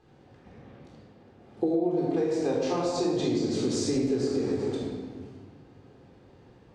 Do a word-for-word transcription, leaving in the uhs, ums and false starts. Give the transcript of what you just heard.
All who place their trust in Jesus receive this gift.